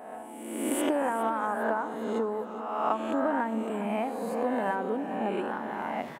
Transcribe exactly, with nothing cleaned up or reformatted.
इसके अलावा आपका जो अक्टूबर नाइनटीन है उसको मिलादुन नबी।